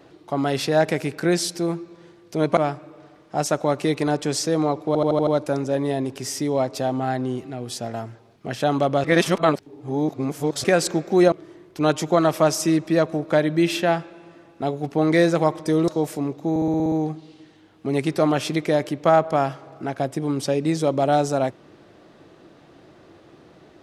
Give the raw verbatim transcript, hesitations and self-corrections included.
kwa maisha yake ya Kikristo. Tumepata hasa kwa kile kinachosemwa kuwa Tanzania ni kisiwa cha amani na usalama. Mashamba bageresho huu kumfukia sikukuu ya tunachukua nafasi pia kukaribisha na kukupongeza kwa kuteuliwa askofu mkuu, mwenyekiti wa mashirika ya kipapa na katibu msaidizi wa baraza la